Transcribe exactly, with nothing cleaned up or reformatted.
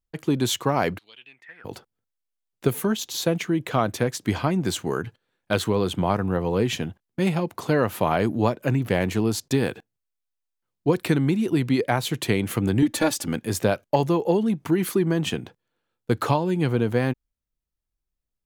correctly described what it entailed. The first century context behind this word, as well as modern revelation, may help clarify what an evangelist did. What can immediately be ascertained from the New Testament is that, although only briefly mentioned, the calling of an evangelist